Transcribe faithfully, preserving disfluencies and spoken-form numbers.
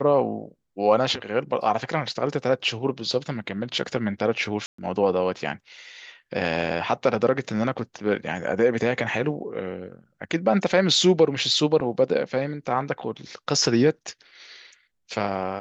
و... وانا شغال بر... على فكره انا اشتغلت ثلاث شهور بالظبط، ما كملتش اكتر من ثلاث شهور في الموضوع دوت يعني. آه، حتى لدرجه ان انا كنت ب... يعني الاداء بتاعي كان حلو. آه، اكيد بقى انت فاهم السوبر ومش السوبر، وبدا فاهم انت عندك القصه ديت.